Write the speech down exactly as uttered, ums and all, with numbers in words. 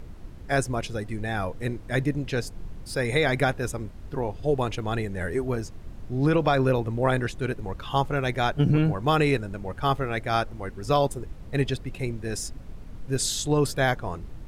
as much as I do now. And I didn't just say, hey, I got this, I'm throw a whole bunch of money in there. It was little by little. The more I understood it, the more confident I got, mm-hmm. the more money, and then the more confident I got, the more results, and, and it just became this this slow stack on